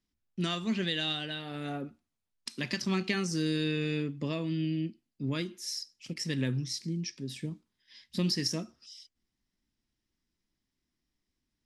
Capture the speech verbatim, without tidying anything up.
Non, avant, j'avais la, la, la quatre-vingt-quinze euh, brown white. Je crois que ça s'appelle la mousseline, je suis pas sûr. Il me semble que c'est ça.